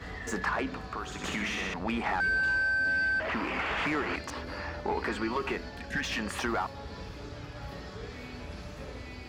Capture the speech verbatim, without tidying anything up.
It's a type of persecution we have to experience. Well, because we look at Christians throughout